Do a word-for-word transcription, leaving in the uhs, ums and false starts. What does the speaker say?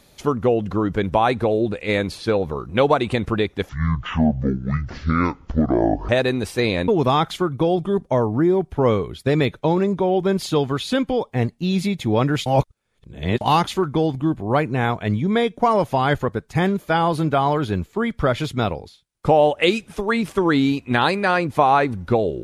Oxford Gold Group and buy gold and silver. Nobody can predict the future, but we can't put our head in the sand. People with Oxford Gold Group are real pros. They make owning gold and silver simple and easy to understand. Oxford Gold Group right now, and you may qualify for up to ten thousand dollars in free precious metals. Call eight three three, nine nine five, GOLD.